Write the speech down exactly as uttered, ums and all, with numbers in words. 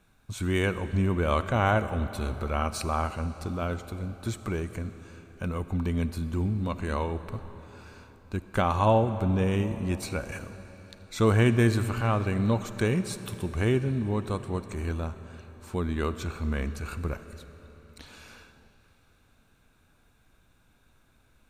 Ze weer opnieuw bij elkaar om te beraadslagen, te luisteren, te spreken en ook om dingen te doen, mag je hopen. De Kahal Bnei Yisrael. Zo heet deze vergadering nog steeds. Tot op heden wordt dat woord Kehillah voor de Joodse gemeente gebruikt.